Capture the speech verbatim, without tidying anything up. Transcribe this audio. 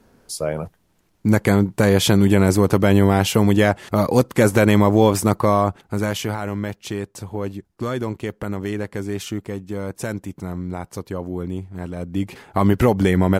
szájnak. Nekem teljesen ugyanez volt a benyomásom, ugye ott kezdeném a Wolvesnak a, az első három meccsét, hogy tulajdonképpen a védekezésük egy centit nem látszott javulni el eddig, ami probléma, mert